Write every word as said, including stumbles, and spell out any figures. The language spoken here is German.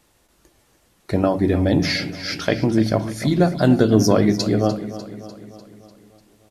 Genau wie der Mensch strecken sich auch viele andere Säugetiere.